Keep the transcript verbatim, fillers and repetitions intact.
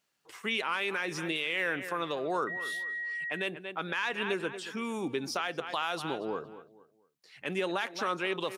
pre-ionizing the air in front of the orbs. And then imagine there's a tube inside the plasma orb. And the electrons are able to